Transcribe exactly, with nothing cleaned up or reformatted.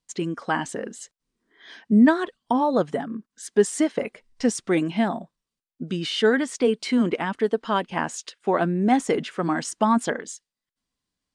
existing classes. Not all of them specific to Spring Hill. Be sure to stay tuned after the podcast for a message from our sponsors.